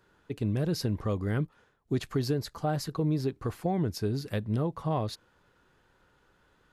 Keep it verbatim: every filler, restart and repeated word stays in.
Music and Medicine program, which presents classical music performances at no cost.